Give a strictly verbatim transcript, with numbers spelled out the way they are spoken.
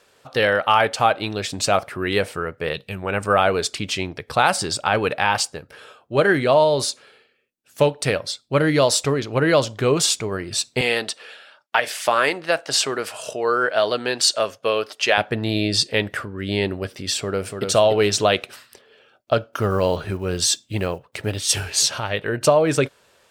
there, I taught English in South Korea for a bit. And whenever I was teaching the classes, I would ask them, what are y'all's folk tales? What are y'all's stories? What are y'all's ghost stories? And I find that the sort of horror elements of both Japanese and Korean with these sort of, sort of it's always like a girl who was, you know, committed suicide, or it's always like